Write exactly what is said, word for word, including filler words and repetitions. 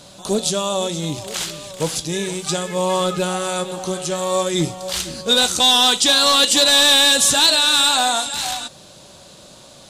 کجایی گفتی جوادم کجایی به خاک حجره سرم